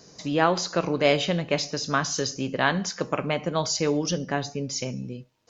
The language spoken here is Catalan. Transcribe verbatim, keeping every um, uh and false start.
vials que rodegen aquestes masses d'hidrants que permeten el seu ús en cas d'incendi.